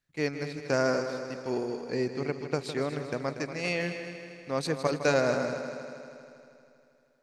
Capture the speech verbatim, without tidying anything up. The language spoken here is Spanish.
que necesitas, tipo, eh, tu reputación necesitas mantener, no hace falta